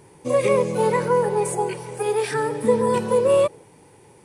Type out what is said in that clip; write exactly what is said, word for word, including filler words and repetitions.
तेरे हाथ में अपने